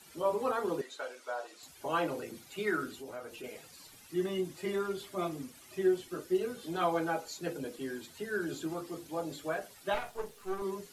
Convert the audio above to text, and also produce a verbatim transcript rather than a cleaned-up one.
Well, the one I'm really excited about is finally Tears will have a chance. You mean Tears from Tears for Fears? No, and not sniffing the tears. Tears, who worked with Blood and Sweat. That would prove